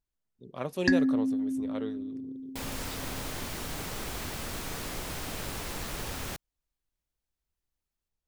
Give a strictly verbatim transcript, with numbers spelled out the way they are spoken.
争いになる可能性が別にある。